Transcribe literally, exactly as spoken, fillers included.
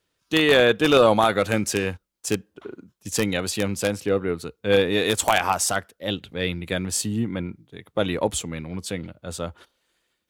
Det, det leder jo meget godt hen til, til de ting, jeg vil sige om den sanselige oplevelse. Jeg, jeg tror, jeg har sagt alt, hvad jeg egentlig gerne vil sige, men jeg kan bare lige opsummere nogle af tingene. Altså,